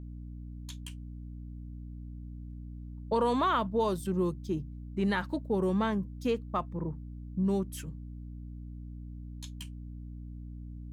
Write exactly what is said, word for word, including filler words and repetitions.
Oroma abụọ zuru oke dị n'akụkụ oroma nke kwapụrụ n'otu.